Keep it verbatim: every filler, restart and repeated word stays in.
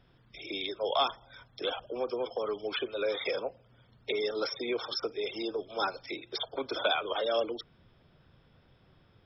oo ah umada marka hore motion laga keeno ee la siiyo fursad ay iyadu maartay isku difaacdo waxyaabo